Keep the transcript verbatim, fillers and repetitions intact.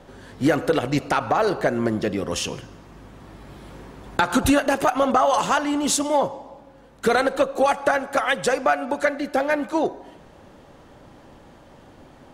yang telah ditabalkan menjadi rasul. Aku tidak dapat membawa hal ini semua kerana kekuatan keajaiban bukan di tanganku.